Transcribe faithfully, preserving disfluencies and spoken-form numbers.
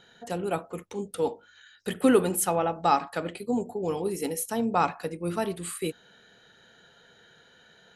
Allora a quel punto per quello pensavo alla barca, perché comunque uno così se ne sta in barca, ti puoi fare i tuffe